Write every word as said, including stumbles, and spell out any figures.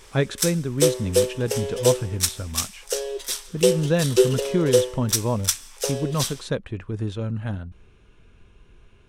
I explained the reasoning which led me to offer him so much, but even then, from a curious point of honour, he would not accept it with his own hand.